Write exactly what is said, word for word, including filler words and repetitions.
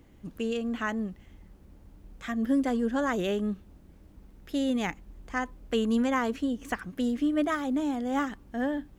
ปีเองทันทันเพิ่งจะอายุเท่าไหร่เองพี่เนี่ยถ้าปีนี้ไม่ได้พี่อีกสามปีพี่ไม่ได้แน่เลยอะเออ